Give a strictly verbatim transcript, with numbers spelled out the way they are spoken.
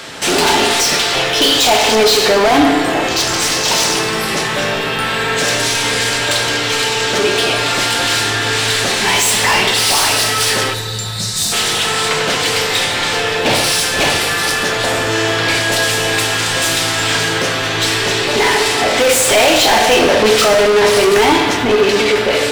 Right. Keep checking as you go in. Make it nice and kind of fine. Now, at this stage, I think that we've got enough in there. Maybe a little bit